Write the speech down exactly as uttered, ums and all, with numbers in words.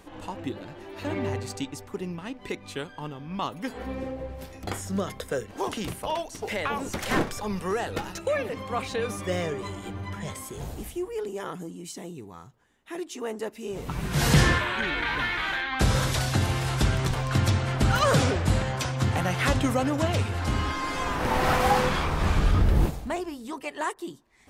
Popular, Her Majesty is putting my picture on a mug. Smartphone, key fobs, oh, pens, ow. caps, umbrella, toilet brushes. Very impressive. If you really are who you say you are, how did you end up here? Oh! And I had to run away. Maybe you'll get lucky.